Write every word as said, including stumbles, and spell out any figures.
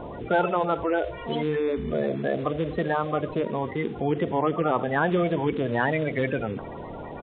സാറിന് വന്നപ്പോൾ ഈ എമർജൻസി ലാമ്പ് അടിച്ച് നോക്കി പൂറ്റി പുറകെ കൂടെ. അപ്പം ഞാൻ ചോദിച്ച പൂറ്റി ഞാനിങ്ങനെ കേട്ടിട്ടുണ്ട്.